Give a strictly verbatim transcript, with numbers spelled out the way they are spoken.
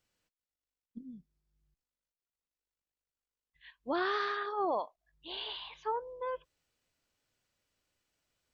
うん。わーお。えー、そんな、